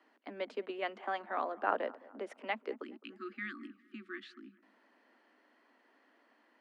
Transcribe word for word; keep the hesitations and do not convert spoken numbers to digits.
and Mitya began telling her all about it, disconnectedly, incoherently, feverishly.